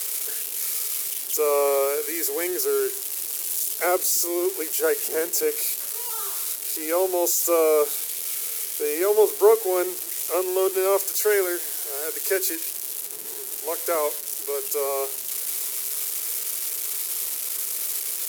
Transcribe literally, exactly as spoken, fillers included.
Uh, these wings are absolutely gigantic. He almost, uh, he almost broke one unloading it off the trailer. I had to catch it. Lucked out, but uh,